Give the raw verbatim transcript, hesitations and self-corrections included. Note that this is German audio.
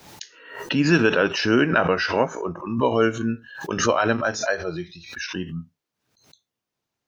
Diese wird als schön, aber schroff und unbeholfen und vor allem als eifersüchtig beschrieben.